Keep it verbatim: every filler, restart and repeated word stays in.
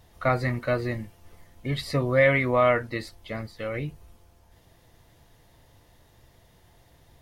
Cousin, cousin, it's a very war, this Chancery.